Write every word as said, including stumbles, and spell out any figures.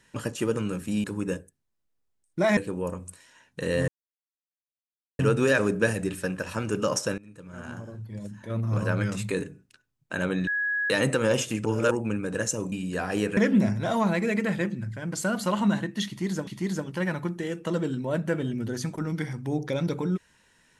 ما خدش باله ان في كابو ده لا هي- راكب ورا. آه، الواد وقع واتبهدل، فانت الحمد لله اصلا ان انت يا نهار ما ابيض يا ما نهار اتعملتش ابيض. كده. انا من يعني انت ما عشتش بهرب من المدرسه ويجي عيل. هربنا، لا هو احنا كده كده هربنا فاهم، بس انا بصراحه ما هربتش كتير، زي كتير زي ما قلت لك، انا كنت ايه الطالب المؤدب اللي المدرسين كلهم بيحبوه الكلام ده كله.